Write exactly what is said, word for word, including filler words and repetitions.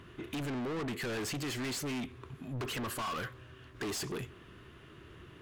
even more because he just recently became a father, basically.